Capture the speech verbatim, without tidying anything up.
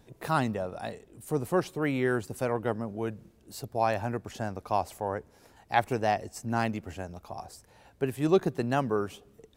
Kind of. I, for the first three years, the federal government would supply one hundred percent of the cost for it. After that, it's ninety percent of the cost. But if you look at the numbers,